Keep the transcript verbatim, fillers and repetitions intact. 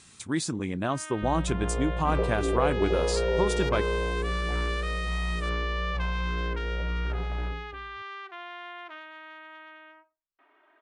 recently announced the launch of its new podcast Ride With Us, hosted by